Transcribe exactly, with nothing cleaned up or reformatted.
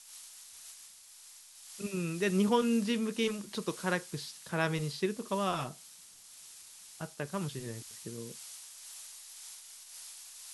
うん。で、日本人向けにちょっと辛くし、辛めにしてるとかはあったかもしれないですけど、